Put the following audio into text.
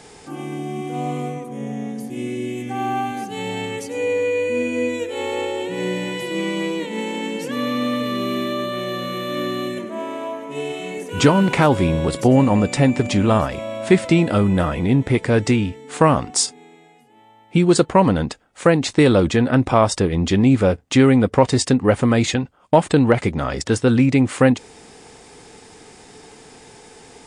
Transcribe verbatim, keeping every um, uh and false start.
John Calvin was born on the tenth of July, fifteen oh nine in Picardy, France. He was a prominent French theologian and pastor in Geneva during the Protestant Reformation, often recognized as the leading French